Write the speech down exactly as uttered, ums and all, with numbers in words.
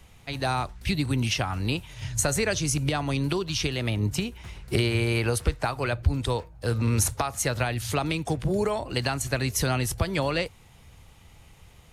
da più di quindici anni. Stasera ci esibiamo in dodici elementi e lo spettacolo appunto ehm, spazia tra il flamenco puro, le danze tradizionali spagnole